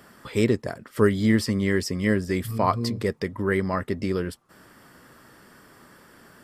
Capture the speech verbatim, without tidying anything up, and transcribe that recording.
hated that. For years and years and years, they fought mm-hmm. to get the gray market dealers